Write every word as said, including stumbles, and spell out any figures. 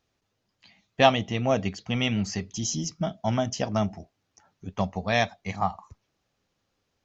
Permettez-moi d'exprimer mon scepticisme en matière d'impôts : le temporaire est rare.